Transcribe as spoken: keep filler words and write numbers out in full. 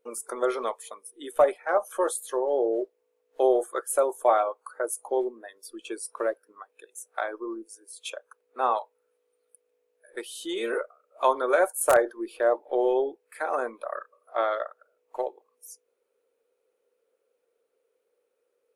conversion options. If I have first row of Excel file has column names, which is correct in my case, I will leave this checked. Now, here on the left side we have all calendar uh, columns.